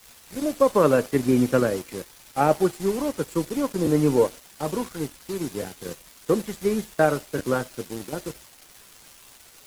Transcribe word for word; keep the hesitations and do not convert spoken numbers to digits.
Ему попало от Сергея Николаевича, а после урока с упреками на него обрушились все ребята, в том числе и староста класса Булгаков.